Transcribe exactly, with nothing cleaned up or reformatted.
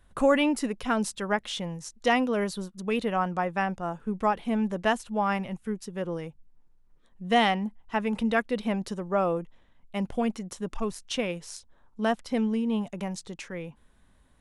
According to the Count's directions, Danglars was waited on by Vampa, who brought him the best wine and fruits of Italy. Then, having conducted him to the road, and pointed to the post-chaise, left him leaning against a tree.